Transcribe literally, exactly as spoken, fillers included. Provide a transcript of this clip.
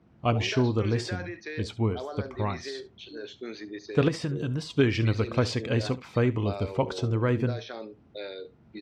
I'm sure the lesson is worth the price. The lesson in this version of the classic Aesop fable of the fox and the raven